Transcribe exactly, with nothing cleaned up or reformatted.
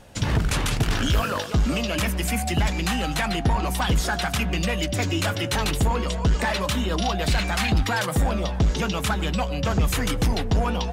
YOLO, me no left the fifty like me name, damn me ball of five shot of me Nelly Teddy have the town for you. Cairo here, wall your shot a ring, Clarifonia. You no value nothing, done you free, true, bono.